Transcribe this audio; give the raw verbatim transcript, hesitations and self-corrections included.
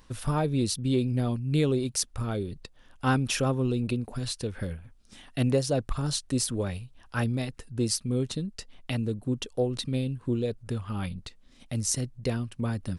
The five years being now nearly expired, I am traveling in quest of her, and as I passed this way, I met this merchant and the good old man who led the hind, and sat down by them.